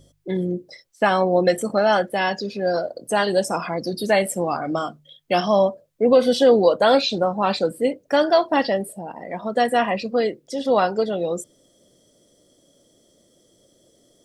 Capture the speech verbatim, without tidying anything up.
嗯，像我每次回老家，就是家里的小孩儿就聚在一起玩儿嘛。然后，如果说是我当时的话，手机刚刚发展起来，然后大家还是会就是玩各种游戏。